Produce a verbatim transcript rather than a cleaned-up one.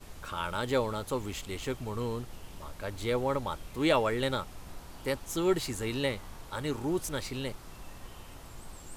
खाणा जेवणाचो विश्लेशक म्हुणून म्हाका जेवण मात्तूय आवडलें ना. तें चड शिजयल्लें आनी रूच नाशिल्लें.